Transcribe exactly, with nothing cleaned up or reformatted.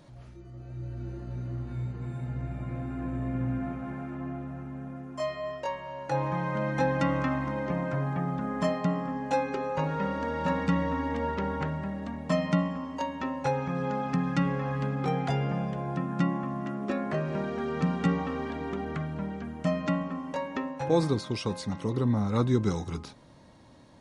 Pozdrav slušalcima programa Radio Beograd.